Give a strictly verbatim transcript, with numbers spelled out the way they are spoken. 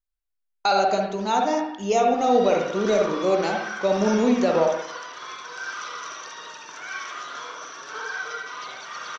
A la cantonada hi ha una obertura rodona com un ull de bou.